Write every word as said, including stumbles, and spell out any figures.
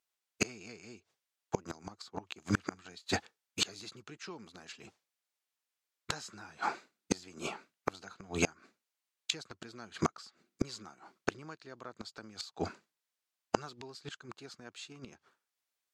«Эй, эй, эй!» — поднял Макс руки в мирном жесте. «Я здесь ни при чем, знаешь ли». «Да знаю. Извини», — вздохнул я. «Честно признаюсь, Макс, не знаю, принимать ли обратно стамеску. У нас было слишком тесное общение.